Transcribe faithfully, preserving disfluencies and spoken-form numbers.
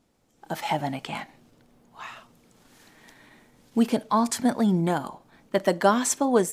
of heaven again. Wow. We can ultimately know that the gospel was